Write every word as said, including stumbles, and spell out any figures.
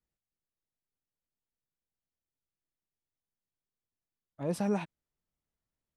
هي سهله.